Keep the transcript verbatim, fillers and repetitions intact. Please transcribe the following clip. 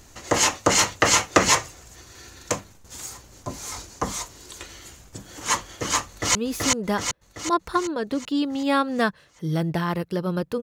ꯃꯤꯁꯤꯡꯗ ꯃꯐꯝ ꯑꯗꯨꯒꯤ ꯃꯤꯌꯥꯝꯅ ꯂꯥꯟꯗꯥꯔꯛꯂꯕ ꯃꯇꯨꯡ